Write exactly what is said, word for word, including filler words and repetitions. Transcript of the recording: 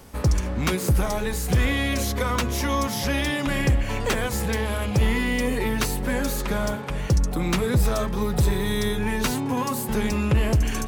Мы стали слишком чужими. Если они из песка, то мы заблудились в пустыне.